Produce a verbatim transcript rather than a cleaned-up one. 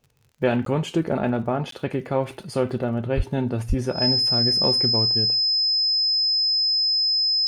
Wer ein Grundstück an einer Bahnstrecke kauft, sollte damit rechnen, dass diese eines Tages ausgebaut wird.